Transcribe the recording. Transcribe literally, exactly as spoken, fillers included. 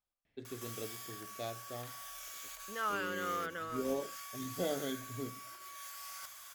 Perché sembra tutto su carta. No, no, no, E no. io